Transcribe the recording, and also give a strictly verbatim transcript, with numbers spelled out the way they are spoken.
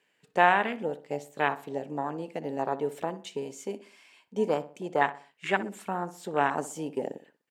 l'Orchestra Filarmonica della Radio Francese, diretti da Jean-François Ziegel.